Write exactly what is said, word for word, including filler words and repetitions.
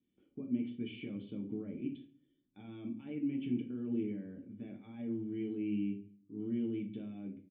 what makes this show so great. Um, I had mentioned earlier that I really, really dug